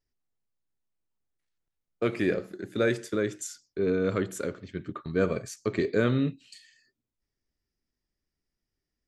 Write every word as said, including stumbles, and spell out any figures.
Okay, ja, vielleicht, vielleicht äh, habe ich das einfach nicht mitbekommen, wer weiß. Okay, ähm,